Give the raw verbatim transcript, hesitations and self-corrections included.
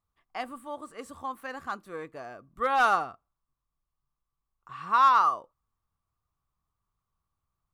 En vervolgens is ze gewoon verder gaan twerken. Bruh. How?